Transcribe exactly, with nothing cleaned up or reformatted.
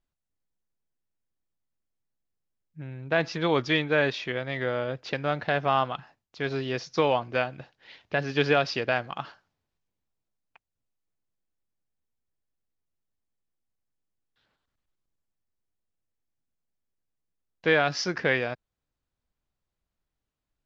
嗯，但其实我最近在学那个前端开发嘛，就是也是做网站的，但是就是要写代码。对啊，是可以啊。